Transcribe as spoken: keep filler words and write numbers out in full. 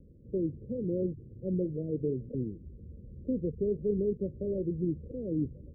They comment on the rival games. Super says they need to follow the U K